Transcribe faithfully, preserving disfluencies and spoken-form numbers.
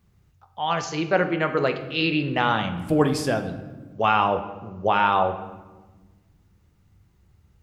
Honestly, he better be number like eighty-nine. forty-seven. Wow. Wow.